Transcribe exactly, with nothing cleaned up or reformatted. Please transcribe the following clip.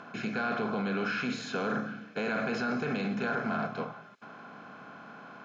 identificato come lo Scissor, era pesantemente armato.